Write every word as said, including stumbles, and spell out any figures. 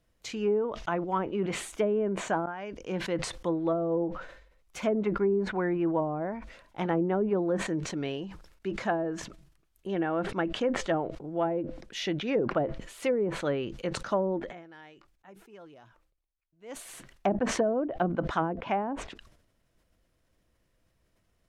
to you. I want you to stay inside if it's below ten degrees where you are. And I know you'll listen to me because, you know, if my kids don't, why should you? But seriously, it's cold and I, I feel ya. This episode of the podcast